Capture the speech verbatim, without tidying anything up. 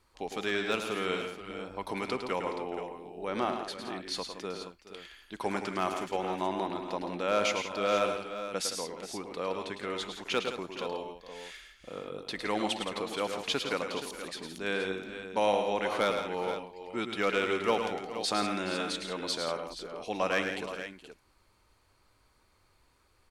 på. För det är därför du har kommit upp i A-laget och, och är med. Liksom. Det är inte så att du kommer inte med för att vara någon annan. Utan om det är så att du är bäst i laget på att skjuta, ja då tycker jag att du ska fortsätta skjuta. Och uh, tycker du om att spela tuff, ja fortsätt spela tuff. Liksom. Det är bara vara dig själv och ut och gör det du är bra på. Och sen uh, skulle jag nog säga att hålla det enkelt.